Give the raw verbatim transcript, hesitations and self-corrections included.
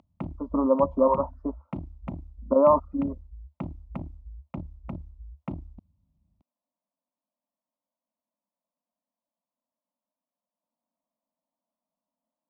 خسروا الماتش الأول واحد صفر، ضيعوا كتير.